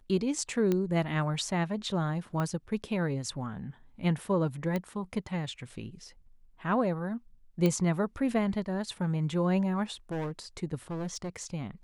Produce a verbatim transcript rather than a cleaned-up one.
It is true that our savage life was a precarious one and full of dreadful catastrophes. However, this never prevented us from enjoying our sports to the fullest extent.